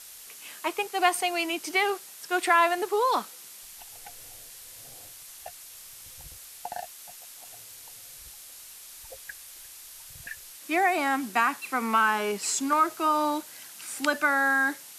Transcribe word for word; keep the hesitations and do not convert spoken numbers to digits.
I think the best thing we need to do is go try him in the pool. Here I am back from my snorkel, flipper,